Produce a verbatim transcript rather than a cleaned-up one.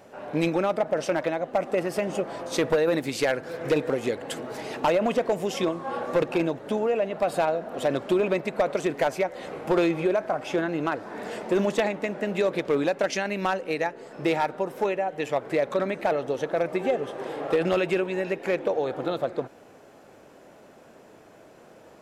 Ninguna otra persona que no haga parte de ese censo se puede beneficiar del proyecto. Había mucha confusión porque en octubre del año pasado, o sea, en octubre del veinticuatro, Circasia prohibió la atracción animal. Entonces mucha gente entendió que prohibir la atracción animal era dejar por fuera de su actividad económica a los doce carretilleros. Entonces no leyeron bien el decreto o de pronto nos faltó